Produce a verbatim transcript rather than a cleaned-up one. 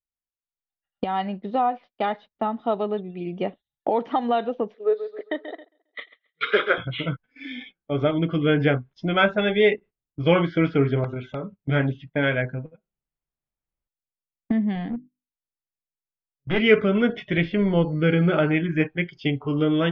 Yani güzel. Gerçekten havalı bir bilgi. Ortamlarda satılır. O zaman bunu kullanacağım. Şimdi ben sana bir zor bir soru soracağım hazırsan. Mühendislikten alakalı. Hı hı. Bir yapının titreşim modlarını analiz etmek için kullanılan